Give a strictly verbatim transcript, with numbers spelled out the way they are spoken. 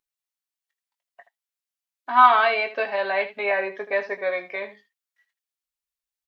हाँ ये तो है, लाइट नहीं आ रही तो कैसे करेंगे।